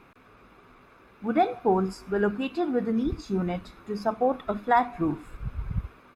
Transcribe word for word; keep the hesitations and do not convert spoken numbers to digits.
Wooden poles were located within each unit to support a flat roof.